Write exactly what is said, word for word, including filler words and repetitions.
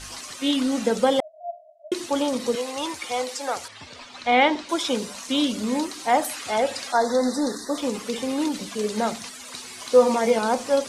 P U double S, pulling. Pulling means khenchna. And pushing, P U S H I N G, pushing. Pushing means धकेलना. तो हमारे हाथ